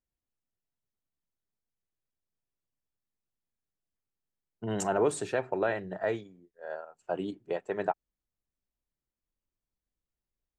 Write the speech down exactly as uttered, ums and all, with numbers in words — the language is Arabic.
مم، انا بص شايف والله ان اي آه، فريق بيعتمد